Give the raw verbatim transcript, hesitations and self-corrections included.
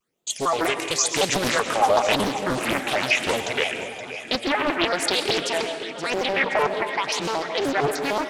Select the schedule your call and improve your cash flow today. If you're a real estate agent, regular or professional in Roseville,